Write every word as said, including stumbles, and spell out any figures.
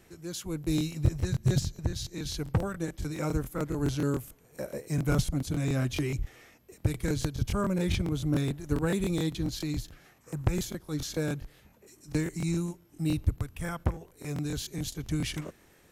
This would be, this, this, this is subordinate to the other Federal Reserve uh, investments in A I G, because the determination was made, the rating agencies basically said there, you need to put capital in this institution